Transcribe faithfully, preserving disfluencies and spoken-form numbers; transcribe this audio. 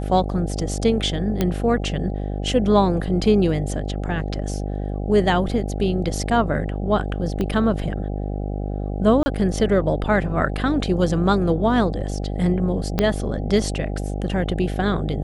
Falcon's distinction and fortune should long continue in such a practice, without its being discovered what was become of him. Though a considerable part of our county was among the wildest and most desolate districts that are to be found in